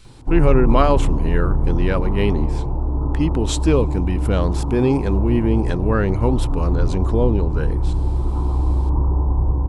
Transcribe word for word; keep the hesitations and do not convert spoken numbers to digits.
three hundred miles from here, in the Alleghenies, people still can be found spinning and weaving and wearing homespun as in colonial days.